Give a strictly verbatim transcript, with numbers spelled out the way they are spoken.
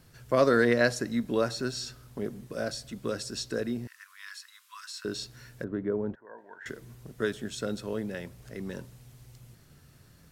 Father, I ask that you bless us. We ask that you bless this study, and we ask that you bless us as we go into our worship. We praise in your Son's holy name. Amen.